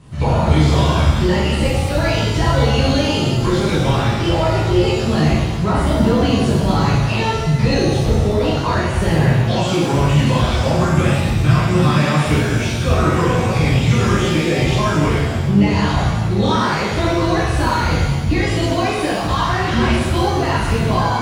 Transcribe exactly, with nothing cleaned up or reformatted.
Bobby's on. ninety-six point three W Lee. Presented by the Orthopedic Clinic, Russell Building Supply, and Gooch Performing Arts Center. Also brought to you by Auburn Bank, Mountain High Outfitters, Gutter Pro, and University Ace Hardware. Now, live from courtside, here's the voice of Auburn High School basketball.